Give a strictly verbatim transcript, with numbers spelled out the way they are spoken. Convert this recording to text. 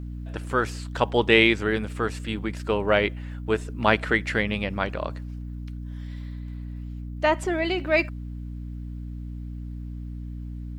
the first couple days or even the first few weeks go right with my crate training and my dog. That's a really great